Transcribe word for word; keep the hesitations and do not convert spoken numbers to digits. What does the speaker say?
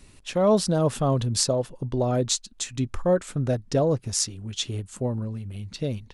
Charles now found himself obliged to depart from that delicacy which he had formerly maintained.